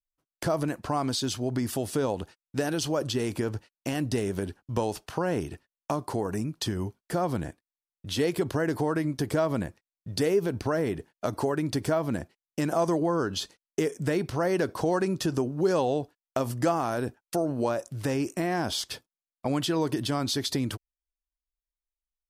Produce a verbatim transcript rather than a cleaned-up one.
covenant promises will be fulfilled. That is what Jacob and David both prayed, according to covenant. Jacob prayed according to covenant. David prayed according to covenant. In other words, it, they prayed according to the will of God for what they asked. I want you to look at John sixteen.